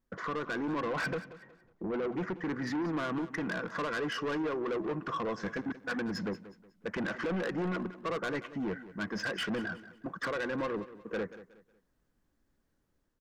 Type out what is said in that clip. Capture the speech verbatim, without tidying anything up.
اتفرج عليه مره واحده، ولو جه في التلفزيون ما ممكن اتفرج عليه شويه، ولو قمت خلاص الفيلم انتهى بالنسبه لي. لكن الافلام القديمه بتتفرج عليها كتير ما تزهقش منها، ممكن تتفرج عليها مره وثلاثه.